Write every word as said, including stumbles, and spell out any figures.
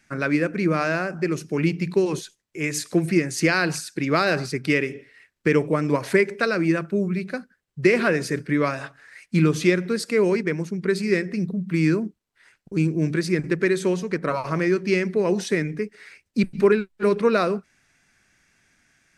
La vida privada de los políticos es confidencial, es privada si se quiere, pero cuando afecta la vida pública, deja de ser privada. Y lo cierto es que hoy vemos un presidente incumplido, un presidente perezoso que trabaja medio tiempo, ausente, y por el otro lado,